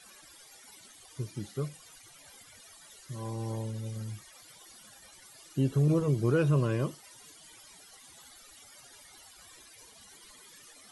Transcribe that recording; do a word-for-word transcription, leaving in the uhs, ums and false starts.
볼 수 있어? 어... 이 동물은 물에 사나요?